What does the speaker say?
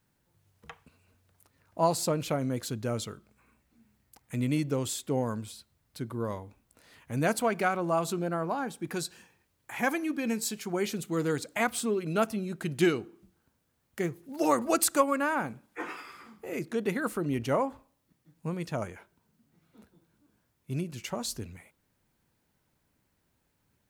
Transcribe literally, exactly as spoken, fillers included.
All sunshine makes a desert, and you need those storms to grow. And that's why God allows them in our lives, because haven't you been in situations where there's absolutely nothing you could do? Okay, Lord, what's going on? Hey, it's good to hear from you, Joe. Let me tell you, you need to trust in me.